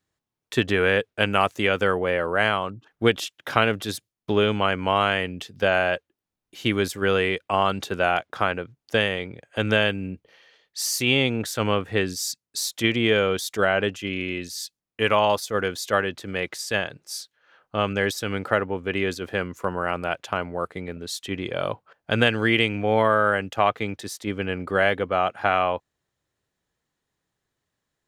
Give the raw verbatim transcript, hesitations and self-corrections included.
to do it and not the other way around, which kind of just blew my mind that he was really onto that kind of thing. And then seeing some of his studio strategies, it all sort of started to make sense. Um, there's some incredible videos of him from around that time working in the studio. And then reading more and talking to Stephen and Greg about how